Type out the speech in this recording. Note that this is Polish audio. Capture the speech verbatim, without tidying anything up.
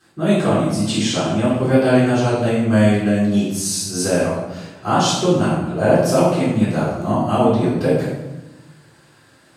No i koniec, i cisza. Nie odpowiadali na żadne e-maile, nic, zero. Aż tu nagle, całkiem niedawno, Audiotek